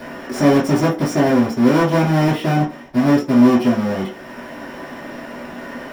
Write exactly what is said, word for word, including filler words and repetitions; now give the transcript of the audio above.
So it's as if to say there's the old generation and there's the new generation.